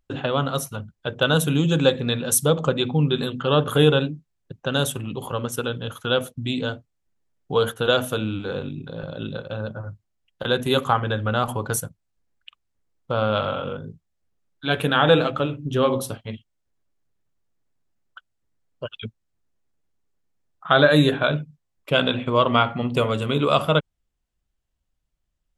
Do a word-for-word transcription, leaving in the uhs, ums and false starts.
الحيوان أصلا. التناسل يوجد، لكن الأسباب قد يكون للانقراض غير التناسل الأخرى، مثلا اختلاف البيئة، واختلاف ال ال ال التي يقع من المناخ وكذا. ف لكن على الأقل جوابك صحيح. طيب، على أي حال، كان الحوار معك ممتع وجميل، وآخرك